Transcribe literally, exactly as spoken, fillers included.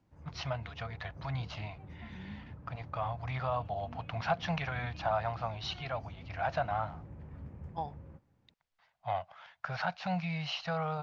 그렇지만 누적이 될 뿐이지. 그러니까 우리가 뭐 보통 사춘기를 자아 형성의 시기라고 얘기를 하잖아. 어, 어, 그 사춘기 시절